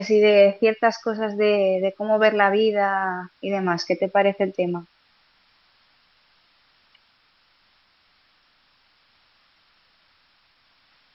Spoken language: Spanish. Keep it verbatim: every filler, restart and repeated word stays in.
y de ciertas cosas de, de cómo ver la vida y demás. ¿Qué te parece el tema?